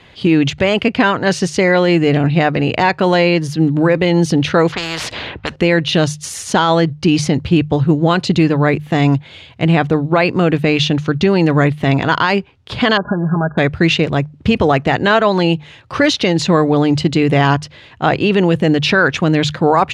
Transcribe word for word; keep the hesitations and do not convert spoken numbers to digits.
huge bank account necessarily. They don't have any accolades and ribbons and trophies, but they're just solid, decent people who want to do the right thing and have the right motivation for doing the right thing. And I cannot tell you how much I appreciate like people like that. Not only Christians who are willing to do that, uh, even within the church when there's corruption.